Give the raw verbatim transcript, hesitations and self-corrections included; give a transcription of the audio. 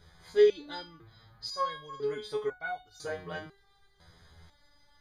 The um, scion wood and the rootstock are about the same length.